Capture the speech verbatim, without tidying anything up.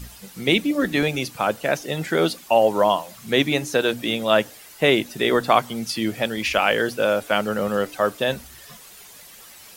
maybe we're doing these podcast intros all wrong. Maybe instead of being like, hey, today we're talking to Henry Shires, the founder and owner of Tarp Tent,